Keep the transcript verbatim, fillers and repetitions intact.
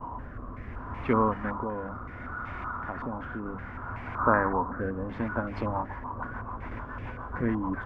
就能够好像是在我们的人生当中可以